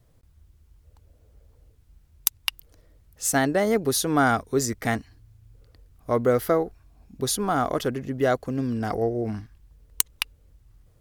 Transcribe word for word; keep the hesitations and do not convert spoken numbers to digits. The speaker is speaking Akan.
Sandan yɛ bosom a odzi kan. Ɔbrɛfɛw, bosom a ɔtɔ do du biako no mu na wɔwoo mo.